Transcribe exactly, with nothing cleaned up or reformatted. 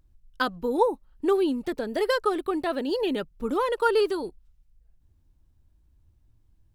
అబ్బో, నువ్వు ఇంత తొందరగా కోలుకుంటావని నేనెప్పుడూ అనుకోలేదు!